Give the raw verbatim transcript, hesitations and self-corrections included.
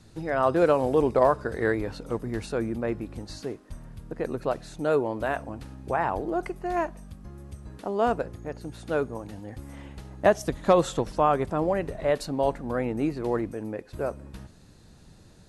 Here, and I'll do it on a little darker area over here so you maybe can see. Look, it looks like snow on that one. Wow, look at that. I love it. Got some snow going in there. That's the coastal fog. If I wanted to add some ultramarine, and these have already been mixed up,